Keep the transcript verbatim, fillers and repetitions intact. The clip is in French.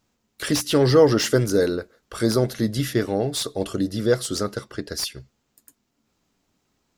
Christian-Georges Schwentzel présente les différences entre les diverses interprétations.